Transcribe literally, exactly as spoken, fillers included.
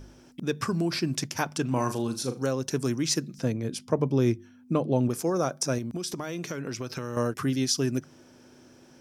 The promotion to Captain Marvel is a relatively recent thing. It's probably not long before that time. Most of my encounters with her are previously in the